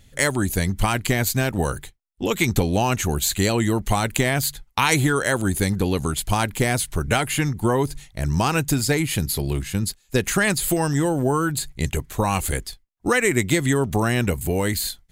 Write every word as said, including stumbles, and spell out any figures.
Everything Podcast Network. Looking to launch or scale your podcast? I Hear Everything delivers podcast production, growth, and monetization solutions that transform your words into profit. Ready to give your brand a voice?